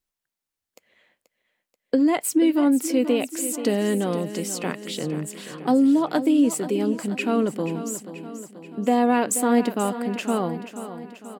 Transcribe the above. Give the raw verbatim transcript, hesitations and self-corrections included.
Let's move on to the external distractions. A lot of these are the uncontrollables. They're outside of our control.